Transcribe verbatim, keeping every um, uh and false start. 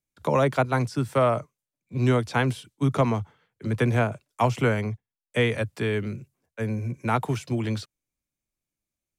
Så går der ikke ret lang tid før New York Times udkommer med den her afsløring af, at øh, en narkosmuglings